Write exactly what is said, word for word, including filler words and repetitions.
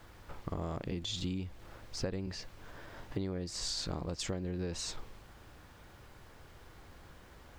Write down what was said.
uh, H D settings. Anyways, uh, let's render this.